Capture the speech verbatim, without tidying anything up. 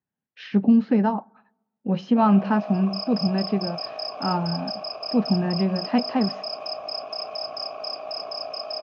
时空隧道。我希望它从不同的这个呃，不同的这个它它有